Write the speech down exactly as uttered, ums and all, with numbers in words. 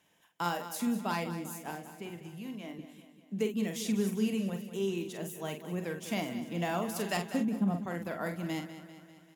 uh, to Biden's uh, State of the Union, that, you know, she was leading with age as like with her chin, you know, so that could become a part of their argument